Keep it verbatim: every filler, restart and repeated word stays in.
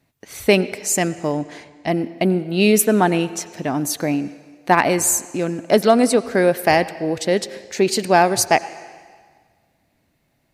Think simple and, and use the money to put it on screen. That is your, as long as your crew are fed, watered, treated well, respect.